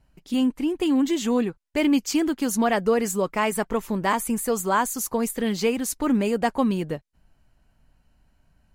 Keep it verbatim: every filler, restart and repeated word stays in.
que em trinta e um de julho, permitindo que os moradores locais aprofundassem seus laços com estrangeiros por meio da comida.